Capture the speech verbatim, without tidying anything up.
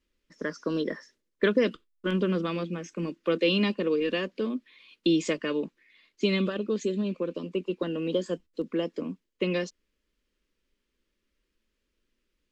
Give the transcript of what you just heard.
nuestras comidas. Creo que de pronto nos vamos más como proteína, carbohidrato y se acabó. Sin embargo, sí es muy importante que cuando miras a tu plato tengas